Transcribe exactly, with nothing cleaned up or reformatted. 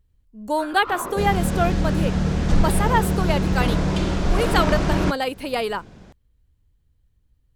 गोंगाट असतो या रेस्टॉरंटमध्ये, पसारा असतो या ठिकाणी. मुळीच आवडत नाही मला इथे यायला.